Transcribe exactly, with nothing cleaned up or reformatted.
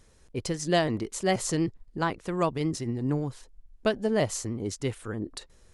It has learned its lesson, like the robins in the north, but the lesson is different.